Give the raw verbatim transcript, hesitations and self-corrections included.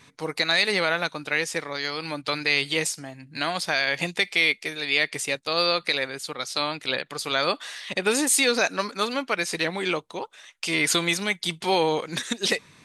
porque nadie le llevara la contraria, se rodeó de un montón de yes men, ¿no? O sea, gente que, que le diga que sí a todo, que le dé su razón, que le dé por su lado. Entonces sí, o sea, no, no me parecería muy loco que su mismo equipo